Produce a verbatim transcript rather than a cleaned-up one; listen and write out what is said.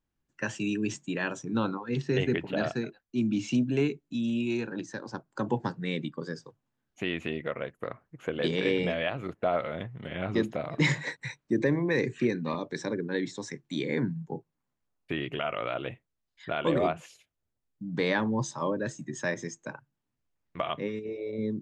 casi digo estirarse. No, no, ese es Es de que, ponerse invisible y realizar, o sea, campos magnéticos, eso. sí, sí, correcto. Excelente. Me Bien. había asustado, ¿eh? Me había Yo, asustado. yo también me defiendo, a pesar de que no la he visto hace tiempo. Sí, claro, dale. Dale, Ok, vas. veamos ahora si te sabes esta. Va. Eh,